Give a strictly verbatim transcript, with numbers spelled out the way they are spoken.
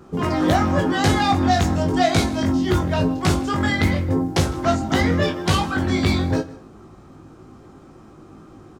Every day I bless the day that you got through to me. 'Cause baby, I believe that